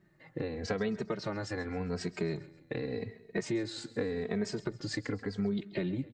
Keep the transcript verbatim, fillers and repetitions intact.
Eh, o sea, veinte personas en el mundo, así que eh, sí es, eh, en ese aspecto sí creo que es muy elite,